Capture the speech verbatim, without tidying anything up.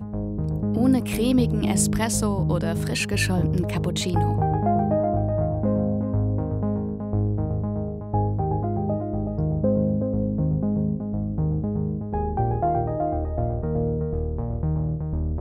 Ohne cremigen Espresso oder frisch geschäumten Cappuccino.